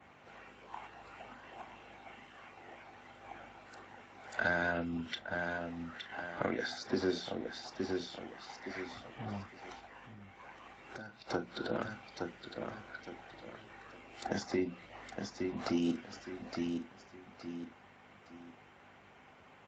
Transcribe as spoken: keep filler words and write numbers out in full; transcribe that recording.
And and uh, oh yes, this is oh yes, this is oh yes, this is da da da da da da. S D S D D S D D S D D.